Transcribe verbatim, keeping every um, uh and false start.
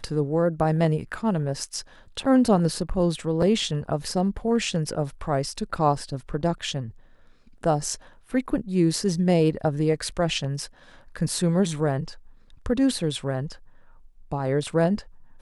to the word by many economists turns on the supposed relation of some portions of price to cost of production. Thus, frequent use is made of the expressions consumers' rent, producers' rent, buyers' rent,